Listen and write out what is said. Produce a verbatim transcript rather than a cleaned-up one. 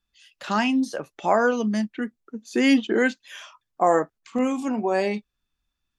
kinds of parliamentary procedures are a proven way